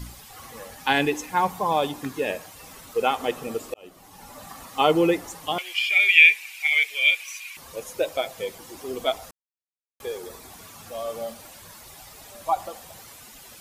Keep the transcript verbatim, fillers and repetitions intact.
And it's how far you can get without making a mistake. I will, ex I will show you how it works. Let's step back here because it's all about experience. So, um, back up.